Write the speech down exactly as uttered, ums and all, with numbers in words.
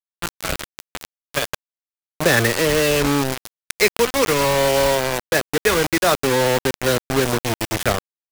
Bene, ehm, e con loro beh, vi abbiamo invitato per due motivi, diciamo.